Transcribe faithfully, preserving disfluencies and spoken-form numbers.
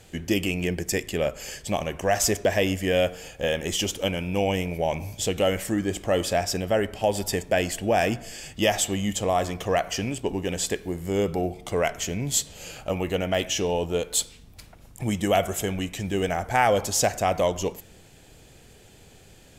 Digging in particular, it's not an aggressive behaviour, um, it's just an annoying one. So going through this process in a very positive based way, yes, we're utilising corrections, but we're going to stick with verbal corrections, and we're going to make sure that we do everything we can do in our power to set our dogs up